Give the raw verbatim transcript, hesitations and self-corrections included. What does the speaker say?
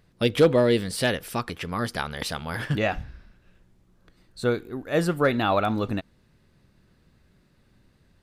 Like Joe Burrow even said it, fuck it, Jamar's down there somewhere. Yeah. So as of right now, what I'm looking at,